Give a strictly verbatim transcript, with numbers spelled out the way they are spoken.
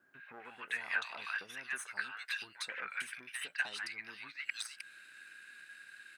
wurde er auch als Sänger bekannt und veröffentlichte eigene Musik.